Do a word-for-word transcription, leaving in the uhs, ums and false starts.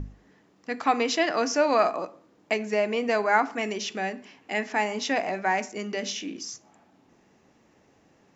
the commission also will examine the wealth management and financial advice industries